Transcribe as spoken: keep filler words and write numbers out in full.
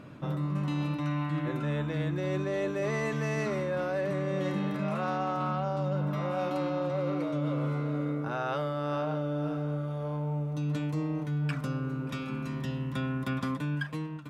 ले ले ले ले ले ले आए